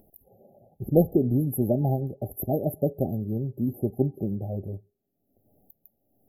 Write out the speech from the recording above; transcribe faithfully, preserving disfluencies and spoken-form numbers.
Ich möchte in diesem Zusammenhang auf zwei Aspekte eingehen, die ich für grundlegend halte.